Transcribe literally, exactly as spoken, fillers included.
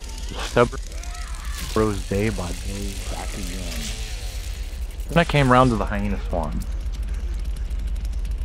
Stubborn Rose Day by day back again. Then I came around to the hyena swan.